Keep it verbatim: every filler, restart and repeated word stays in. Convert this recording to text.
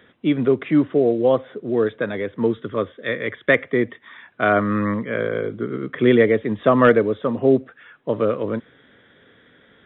even though Q four was worse than I guess most of us expected. Um, uh, clearly, I guess in summer there was some hope of a of an